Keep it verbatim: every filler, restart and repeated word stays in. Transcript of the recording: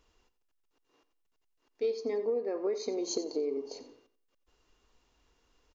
песня года восемьдесят девять